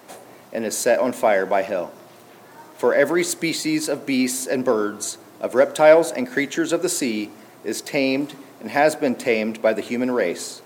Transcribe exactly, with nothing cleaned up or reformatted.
and is set on fire by hell. For every species of beasts and birds, of reptiles and creatures of the sea, is tamed and has been tamed by the human race,